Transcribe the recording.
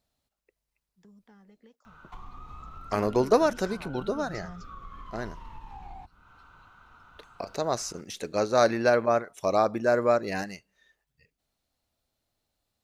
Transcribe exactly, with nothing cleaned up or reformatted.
Anadolu'da var tabii ki, burada var yani. Aynen. Atamazsın. İşte Gazaliler var, Farabiler var yani.